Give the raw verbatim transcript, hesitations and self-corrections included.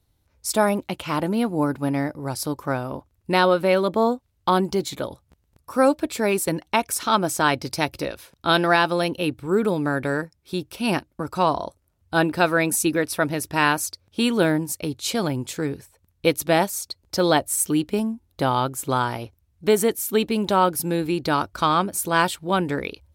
Starring Academy Award winner Russell Crowe. Now available on digital. Crowe portrays an ex-homicide detective, unraveling a brutal murder he can't recall. Uncovering secrets from his past, he learns a chilling truth. It's best to let sleeping dogs lie. Visit sleeping dogs movie dot com slash Wondery